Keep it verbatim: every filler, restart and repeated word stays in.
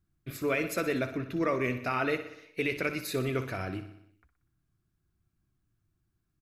Influenza della cultura orientale e le tradizioni locali.